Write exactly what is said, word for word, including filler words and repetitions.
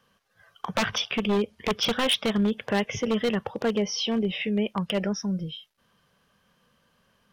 En particulier, le tirage thermique peut accélérer la propagation des fumées en cas d'incendie.